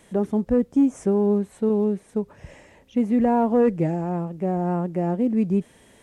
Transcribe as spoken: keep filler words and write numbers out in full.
dans son petit seau, seau, seau. Jésus la regarde, regarde, regarde et lui dit